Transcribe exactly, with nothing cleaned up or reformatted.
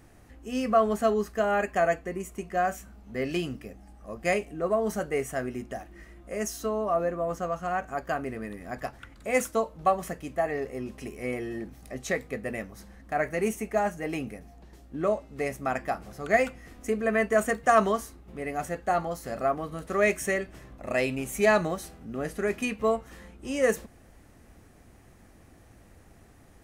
Y vamos a buscar características de LinkedIn, ¿ok? Lo vamos a deshabilitar. Eso, a ver, vamos a bajar acá, miren, miren, acá. Esto vamos a quitar el, el, el, el check que tenemos. Características de LinkedIn. Lo desmarcamos, ¿ok? Simplemente aceptamos, miren, aceptamos, cerramos nuestro Excel, reiniciamos nuestro equipo y después